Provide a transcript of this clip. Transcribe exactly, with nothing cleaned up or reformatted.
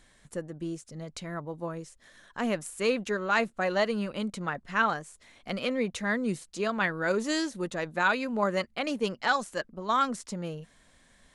said the beast in a terrible voice. "I have saved your life by letting you into my palace, and in return you steal my roses, which I value more than anything else that belongs to me."